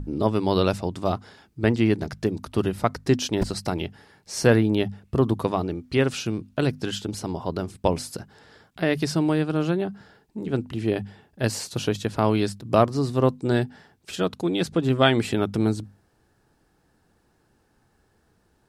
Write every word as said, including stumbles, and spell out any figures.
nowy model F V dwa będzie jednak tym, który faktycznie zostanie seryjnie produkowanym pierwszym elektrycznym samochodem w Polsce. A jakie są moje wrażenia? Niewątpliwie S sto sześć V jest bardzo zwrotny. W środku nie spodziewajmy się natomiast